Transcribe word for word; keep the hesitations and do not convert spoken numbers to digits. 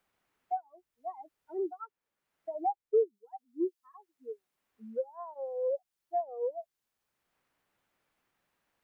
So let's unbox it. So let's see what we have here. Whoa! So